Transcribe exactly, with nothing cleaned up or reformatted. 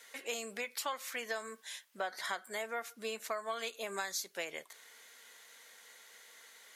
in virtual freedom but had never been formally emancipated.